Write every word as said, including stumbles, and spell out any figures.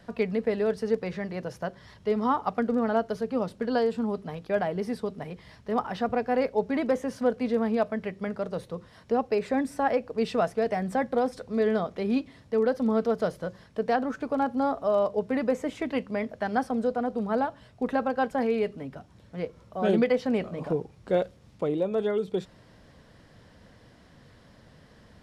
Kidney फेल्युअरचे जे patient येत असतात तेव्हा आपण तुम्ही म्हणालात तसं की हॉस्पिटलायझेशन होत नाही किंवा डायलिसिस होत नाही, तेव्हा अशा प्रकारे ओपीडी बेसिसवरती जेव्हा ही आपण ट्रीटमेंट करत असतो तेव्हा पेशंट्सचा एक विश्वास किंवा त्यांचा ट्रस्ट मिळणं तेही तेवढंच महत्त्वाचं असतं. तर त्या दृष्टिकोनातनं ओपीडी बेसिसची ट्रीटमेंट त्यांना समजवताना तुम्हाला कुठल्या प्रकारचा हे येत नाही का, म्हणजे लिमिटेशन येत नाही का? पहिल्यांदा ज्यावेळेस